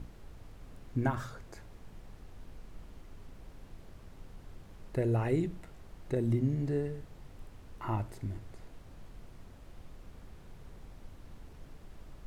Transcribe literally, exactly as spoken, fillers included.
Nacht. Der Leib der Linde atmet.